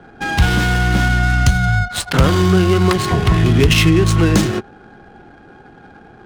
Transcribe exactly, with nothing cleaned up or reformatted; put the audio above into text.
Странные мысли, вещи ясны.